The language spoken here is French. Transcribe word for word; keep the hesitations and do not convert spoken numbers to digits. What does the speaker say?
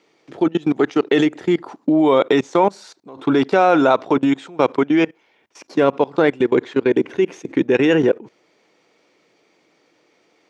produisent une voiture électrique ou euh, essence, dans tous les cas, la production va polluer. Ce qui est important avec les voitures électriques, c'est que derrière, il y a